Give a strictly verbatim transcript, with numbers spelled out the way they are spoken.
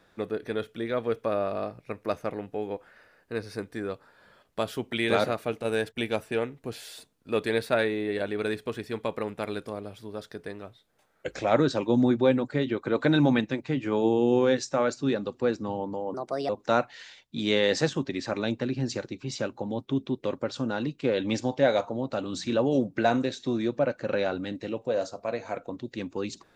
no te, que no explica, pues para reemplazarlo un poco en ese sentido. Para suplir claro. esa falta de explicación, pues lo tienes ahí a libre disposición para preguntarle todas las dudas que tengas. Claro, es algo muy bueno que yo creo que en el momento en que yo estaba estudiando, pues no, no, no podía adoptar, y es eso, utilizar la inteligencia artificial como tu tutor personal y que él mismo te haga como tal un sílabo, un plan de estudio para que realmente lo puedas aparejar con tu tiempo disponible.